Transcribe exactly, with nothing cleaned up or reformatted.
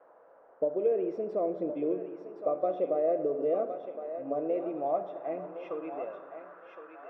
Popular recent songs include Papa Shabaya Dogreya, Manne Di Moj, and Shori Daya.